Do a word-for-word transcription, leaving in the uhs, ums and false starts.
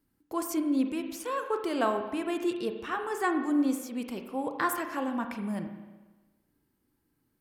कचिननि बे फिसा हटेलाव बेबायदि एफा मोजां गुननि सिबिथाइखौ आसा खालामाखैमोन!